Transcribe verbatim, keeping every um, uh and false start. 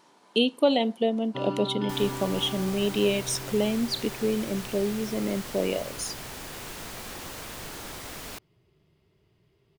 Equal Employment Opportunity Commission mediates claims between employees and employers.